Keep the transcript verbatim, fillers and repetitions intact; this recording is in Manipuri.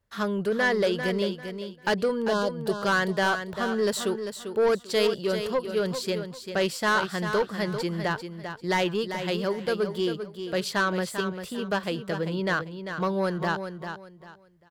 ꯍꯪꯗꯨꯅ ꯂꯩꯒꯅꯤ, ꯑꯗꯨꯝꯅ ꯗꯨꯀꯥꯟꯗ ꯐꯝꯂꯁꯨ ꯄꯣꯠ ꯆꯩ ꯌꯣꯟꯊꯣꯛ ꯌꯣꯟꯁꯤꯟ, ꯄꯩꯁꯥ ꯍꯟꯗꯣꯛ ꯍꯟꯖꯤꯟꯗ ꯂꯥꯏꯔꯤꯛ ꯍꯩꯍꯧꯗꯕꯒꯤ ꯄꯩꯁꯥ ꯃꯁꯤꯡ ꯊꯤꯕ ꯍꯩꯇꯕꯅꯤꯅ ꯃꯉꯣꯟꯗ